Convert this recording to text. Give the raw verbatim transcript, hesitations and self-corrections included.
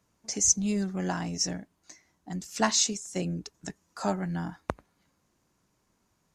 his neuralizer and flashy-thinged the coroner.